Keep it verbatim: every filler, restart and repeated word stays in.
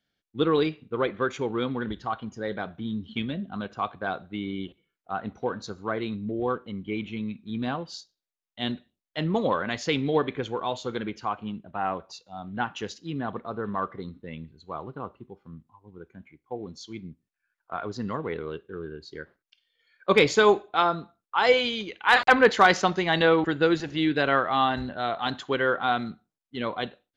literally the right virtual room. We're going to be talking today about being human. I'm going to talk about the uh, importance of writing more engaging emails and and more. And I say more because we're also going to be talking about um, not just email, but other marketing things as well. Look at all the people from all over the country, Poland, Sweden. Uh, I was in Norway early, earlier this year. Okay, so um, I, I I'm going to try something. I know for those of you that are on uh, on Twitter, um, you know, I